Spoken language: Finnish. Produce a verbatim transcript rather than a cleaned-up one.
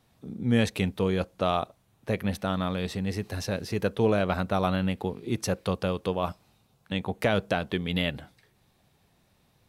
myöskin tuijottaa teknistä analyysiä, niin sittenhän se, siitä tulee vähän tällainen niin kuin itse toteutuva niin kuin käyttäytyminen.